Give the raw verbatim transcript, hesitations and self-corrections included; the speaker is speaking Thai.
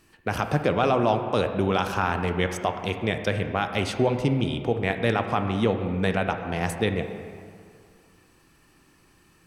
นะครับถ้าเกิดว่าเราลองเปิดดูราคาในเว็บ StockX เนี่ยจะเห็นว่าไอ้ช่วงที่หมีพวกนี้ได้รับความนิยมในระดับแมสเนี่ย